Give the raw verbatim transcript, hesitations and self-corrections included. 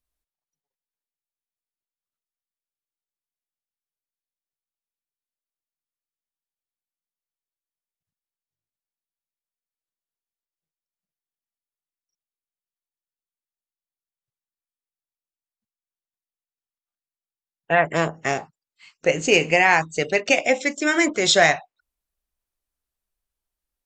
Eh, eh, eh. Beh, sì, grazie, perché effettivamente, cioè,